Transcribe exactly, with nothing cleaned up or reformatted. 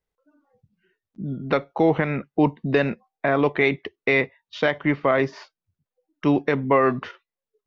The Kohen would then allocate a sacrifice to a bird.